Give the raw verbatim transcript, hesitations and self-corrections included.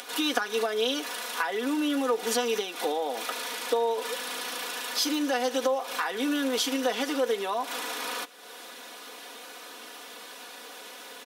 특히 다기관이 알루미늄으로 구성이 되어 있고 또 실린더 헤드도 알루미늄 실린더 헤드거든요.